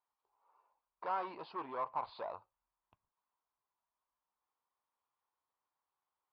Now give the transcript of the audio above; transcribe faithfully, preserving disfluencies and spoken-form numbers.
Gai yswirio'r parsel?